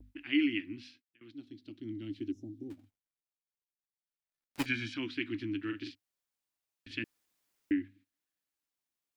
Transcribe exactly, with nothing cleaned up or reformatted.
aliens, there was nothing stopping them going through the front door. There's this whole sequence in the director's said